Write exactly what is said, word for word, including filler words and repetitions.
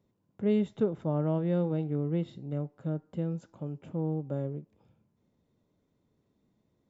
Please look for Loria when you reach Narcotics Control Bureau.